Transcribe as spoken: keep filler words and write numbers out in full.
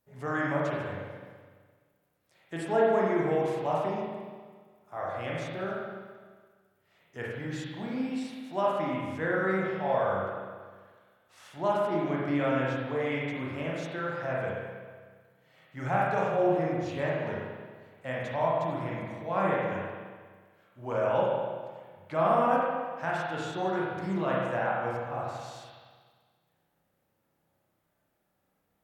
very much of him. It's like when you hold Fluffy, our hamster. If you squeeze Fluffy very hard, Fluffy would be on his way to hamster heaven. You have to hold him gently and talk to him quietly. Well, God has to sort of be like that with us.